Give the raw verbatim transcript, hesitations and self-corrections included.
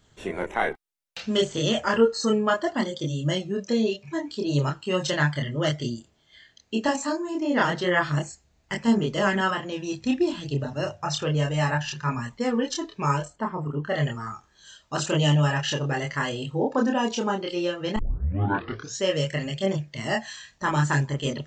මෙසේ අරුත්සුන් මත පළ කිරීම යුද්ධය ඉක්මන් කිරීමක් යෝජනා කරනු ඇති. ඉතා සංවේදී රාජ්‍ය රහස් ඇතැම් විට අනාවරණය වී තිබිය හැකි බව ඔස්ට්‍රේලියාවේ ආරක්ෂක අමාත්‍ය රිචඩ් මාල්ස් තහවුරු කරනවා. ඔස්ට්‍රේලියානු ආරක්ෂක බලකායේ හෝ පොදු රාජ්‍ය මණ්ඩලය වෙන රටක සේවය කරන කෙනෙක්ට තමා සන්තකයට